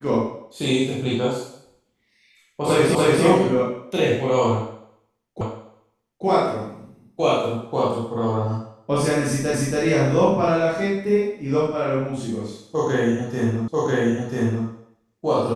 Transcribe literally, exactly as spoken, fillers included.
Sí, te explicas. O sea Por que son, que son ejemplo, tres por ahora. cuatro. Cuatro, cuatro por ahora, ajá. O sea, necesita- necesitarías dos para la gente y dos para los músicos. Ok, entiendo. Ok, entiendo. Cuatro.